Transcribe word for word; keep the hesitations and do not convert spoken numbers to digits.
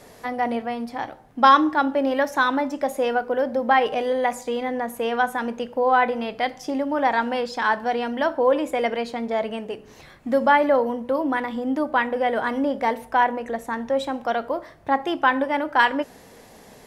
నిర్వహించారు. బామ్ కంపెనీలో సామాజిక సేవకులు దుబాయ్ ఎల్లల శ్రీనన్న సేవా సమితి కోఆర్డినేటర్ చిలుముల రమేష్ ఆధ్వర్యంలో హోలీ సెలబ్రేషన్ జరిగింది. దుబాయ్లో ఉంటూ మన హిందూ పండుగలు అన్ని గల్ఫ్ కార్మికుల సంతోషం కొరకు ప్రతి పండుగను కార్మిక